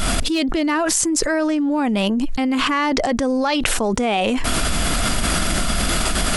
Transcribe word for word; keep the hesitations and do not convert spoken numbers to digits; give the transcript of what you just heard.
He had been out since early morning and had a delightful day.